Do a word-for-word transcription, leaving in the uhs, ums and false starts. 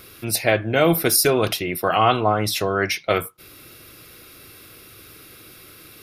had no facility for online storage of